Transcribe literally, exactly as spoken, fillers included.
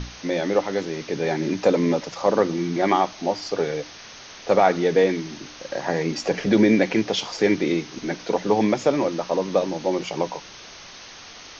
ما يعملوا حاجة زي كده؟ يعني انت لما تتخرج من جامعة في مصر آه، تبع اليابان، هيستفيدوا منك انت شخصيا بايه؟ انك تروح لهم مثلا، ولا خلاص بقى الموضوع ملوش علاقة؟